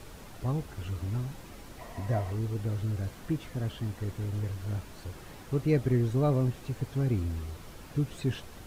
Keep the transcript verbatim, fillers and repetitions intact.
Палка, журнал. Да, вы его должны распечь хорошенько, этого мерзавца. Вот я привезла вам стихотворение. Тут все